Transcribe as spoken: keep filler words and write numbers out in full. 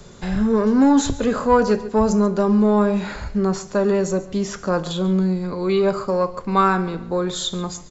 Муж приходит поздно домой, на столе записка от жены: уехала к маме, больше на